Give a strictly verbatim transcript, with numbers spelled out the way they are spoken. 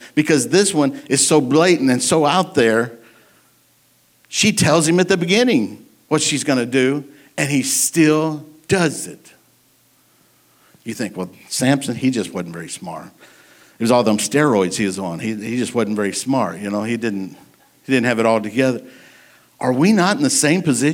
Because this one is so blatant and so out there. She tells him at the beginning what she's going to do, and he still does it. You think, well, Samson, he just wasn't very smart. It was all them steroids he was on. He, he just wasn't very smart. You know, he didn't, he didn't have it all together. Are we not in the same position